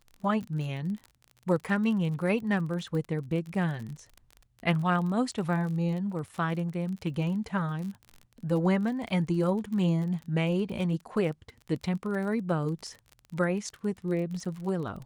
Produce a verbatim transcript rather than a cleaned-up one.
white men, were coming in great numbers with their big guns, and while most of our men were fighting them to gain time, the women and the old men made and equipped the temporary boats braced with ribs of willow.